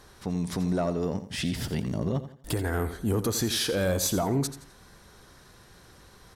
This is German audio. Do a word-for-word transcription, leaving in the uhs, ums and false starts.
vom, vom Lalo Schifrin, oder? Genau, ja, das ist äh, das Lang.